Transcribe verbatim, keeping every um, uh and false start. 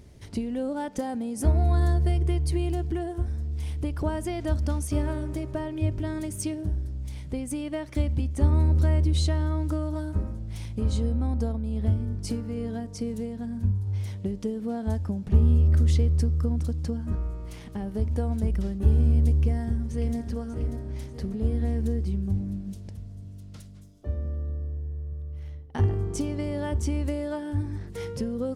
Tu loueras ta maison avec des tuiles bleues, des croisées d'hortensia, des palmiers pleins les cieux, des hivers crépitants près du chat angora. Et je m'endormirai, tu verras, tu verras, le devoir accompli, couché tout contre toi, avec dans mes greniers, mes caves et mes toits, tous les rêves du monde. Ah, tu verras, tu verras, tout